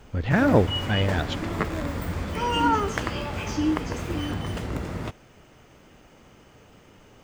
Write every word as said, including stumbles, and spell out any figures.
But how? I asked.